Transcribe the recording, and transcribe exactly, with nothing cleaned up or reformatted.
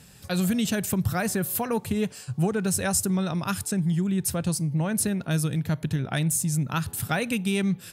Also finde ich halt vom Preis her voll okay. Wurde das erste Mal am achtzehnten Juli zweitausendneunzehn, also in Kapitel eins Season acht, freigegeben.